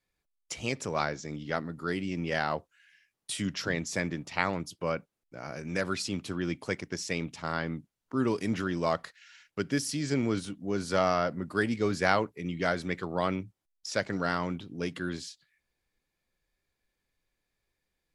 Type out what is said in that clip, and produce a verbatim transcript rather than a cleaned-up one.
tantalizing. You got McGrady and Yao, two transcendent talents, but uh, never seemed to really click at the same time. Brutal injury luck. But this season was was uh, McGrady goes out and you guys make a run, second round. Lakers